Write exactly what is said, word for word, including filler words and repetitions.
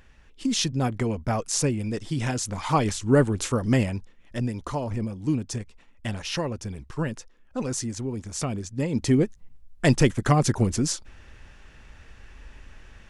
He should not go about saying that he has the highest reverence for a man and then call him a lunatic and a charlatan in print, unless he is willing to sign his name to it and take the consequences.